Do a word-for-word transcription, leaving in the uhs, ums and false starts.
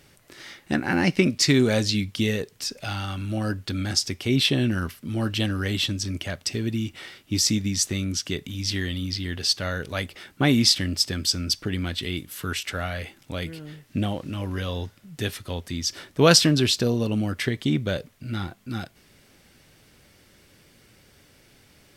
And and I think, too, as you get um, more domestication or more generations in captivity, you see these things get easier and easier to start. Like my Eastern Stimsons pretty much ate first try, like really? no no real difficulties. The Westerns are still a little more tricky, but not not